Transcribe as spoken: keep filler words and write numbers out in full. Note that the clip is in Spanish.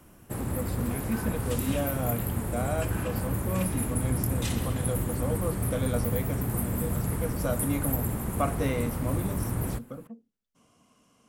El personaje se le podía quitar los ojos y ponerse, y ponerle otros ojos, quitarle las orejas y ponerle las orejas. O sea, tenía como partes móviles de su cuerpo.